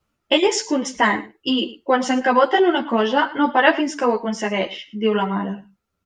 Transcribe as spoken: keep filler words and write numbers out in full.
Ell és constant i, quan s'encabota en una cosa, no para fins que ho aconsegueix, diu la mare.